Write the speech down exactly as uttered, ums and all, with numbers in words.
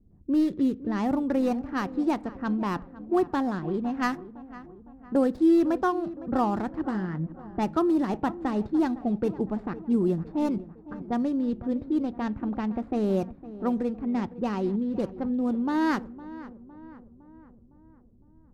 มีอีกหลายโรงเรียนค่ะที่อยากจะทำแบบห้วยปลาไหลนะคะโดยที่ไม่ต้องรอรัฐบาลแต่ก็มีหลายปัจจัยที่ยังคงเป็นอุปสรรคอยู่อย่างเช่นอาจจะไม่มีพื้นที่ในการทำการเกษตรโรงเรียนขนาดใหญ่มีเด็กจำนวนมาก